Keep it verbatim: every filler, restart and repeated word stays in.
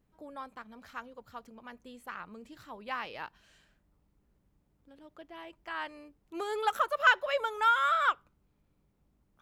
กูนอนตักน้ำค้างอยู่กับเขาถึงประมาณตีสามมึงที่เขาใหญ่อะแล้วเราก็ได้กันมึงแล้วเขาจะพากูไปเมืองนอก